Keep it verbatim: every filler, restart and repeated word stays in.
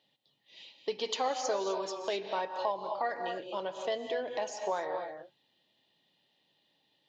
The guitar solo was played by Paul McCartney on a Fender Esquire.